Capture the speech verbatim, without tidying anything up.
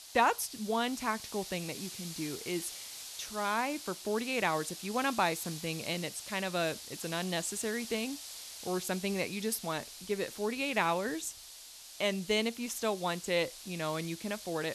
that's one tactical thing that you can do is try for forty-eight hours. If you want to buy something and it's kind of a, it's an unnecessary thing or something that you just want, give it forty-eight hours. And then if you still want it, you know, and you can afford it,